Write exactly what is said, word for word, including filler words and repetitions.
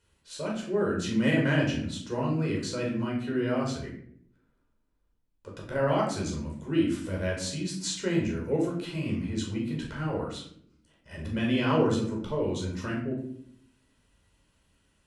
Such words, you may imagine, strongly excited my curiosity. But the paroxysm of grief that had seized the stranger overcame his weakened powers, and many hours of repose and tranquil